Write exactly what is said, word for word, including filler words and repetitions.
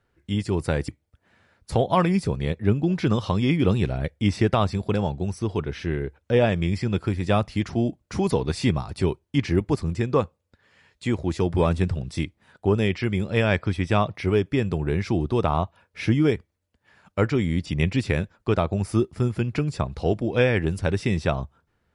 依旧在。从二零一九年人工智能行业遇冷以来，一些大型互联网公司或者是 A I 明星的科学家提出出走的戏码就一直不曾间断。据虎嗅不完全统计，国内知名 A I 科学家职位变动人数多达十余位，而这与几年之前各大公司纷纷争抢头部 A I 人才的现象